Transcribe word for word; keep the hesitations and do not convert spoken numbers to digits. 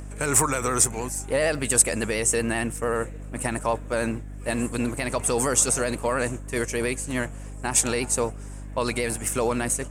Hell for leather, I suppose. Yeah, it'll be just getting the base in then for Mechanic Cup, and then when the Mechanic Cup's over, it's just around the corner in two or three weeks in your National League, so all the games will be flowing nicely.